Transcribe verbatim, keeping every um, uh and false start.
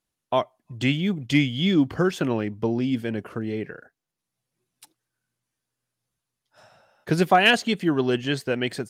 are, do you do you personally believe in a creator? Because if I ask you if you're religious, that makes it